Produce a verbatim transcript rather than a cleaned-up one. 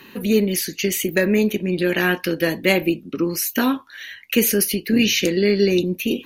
Viene successivamente migliorato da David Bristow, che sostituisce le lenti